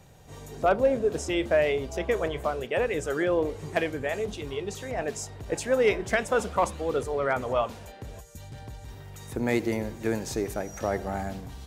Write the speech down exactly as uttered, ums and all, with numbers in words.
So I believe that the C F A ticket, when you finally get it, is a real competitive advantage in the industry, and it's, it's really, it transfers across borders all around the world. For me, doing, doing the C F A program